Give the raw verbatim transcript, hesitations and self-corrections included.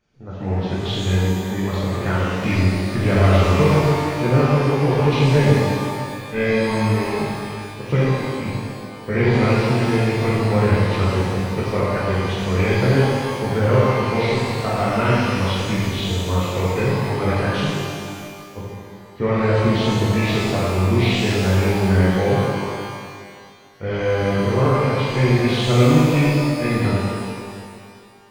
Να πούμε όμως έτσι συμβαίνει, είμαστε να κάνουμε τη διαβάζουμε τώρα και δεν έχουμε το πώς αυτό συμβαίνει. Αυτό είναι περίπου να ρωτήσουμε και την πρώτη πορεία της ανθρώπου. Δεν φορά κάποια ιστορία, ήταν φοβερό το πόσο τα ανάγκη μας πήγε σε εμάς τότε, το δεκαέξι, και όλα αυτή η συνειδητοποίηση ότι θα μπορούσε να γίνουν εγώ. Εγώ να σας πει, στη Θεσσαλονίκη δεν ήταν.